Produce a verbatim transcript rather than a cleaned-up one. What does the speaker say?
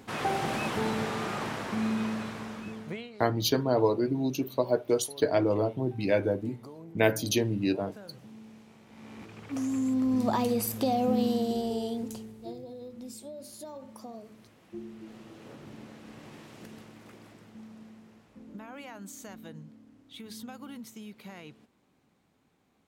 همیشه مواردی وجود خواهد داشت که علیرغم بی‌ادبی نتیجه می‌گیرند. Ooh, are you scaring? This was so cold. Marianne's seven. She was smuggled into the U K.